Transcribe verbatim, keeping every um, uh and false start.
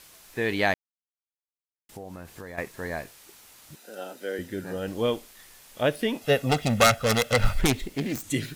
thirty-eight. Former three eight three eight. Ah, very good run. Well, I think that looking back on it, I mean, it is difficult.